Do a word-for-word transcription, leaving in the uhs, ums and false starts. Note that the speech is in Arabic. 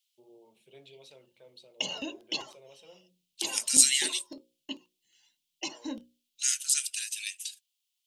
وفي رينج مثلا كام سنة؟ أربعين سنة مثلا؟ اعتزل يعني؟ لا اعتزل في الثلاثينات.